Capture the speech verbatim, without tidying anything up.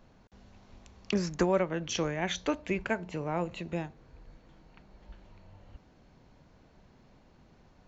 здорово джой а что ты как дела у тебя